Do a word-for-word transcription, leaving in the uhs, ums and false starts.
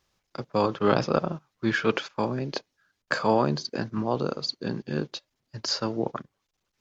About whether we should find coins and models in it, and so on.